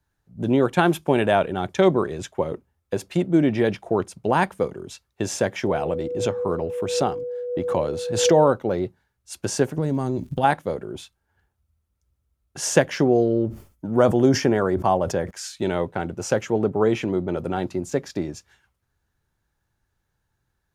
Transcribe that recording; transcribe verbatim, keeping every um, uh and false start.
The New York Times pointed out in October is, quote, as Pete Buttigieg courts black voters, his sexuality is a hurdle for some, because historically, specifically among black voters, sexual revolutionary politics, you know, kind of the sexual liberation movement of the nineteen sixties,